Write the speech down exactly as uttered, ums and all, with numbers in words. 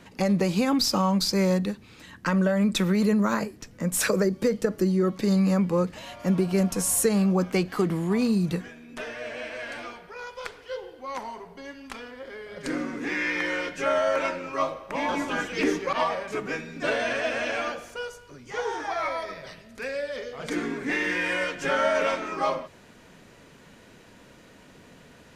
And the hymn song said, I'm learning to read and write. And so they picked up the European hymn book and began to sing what they could read.